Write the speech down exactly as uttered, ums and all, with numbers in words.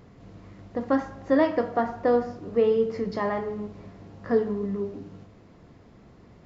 the first select the fastest way to Jalan Kelulut